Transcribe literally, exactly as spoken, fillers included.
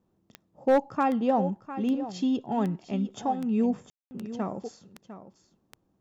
Ho Kah Leong Lim Chee Onn and Chong You Fook Charles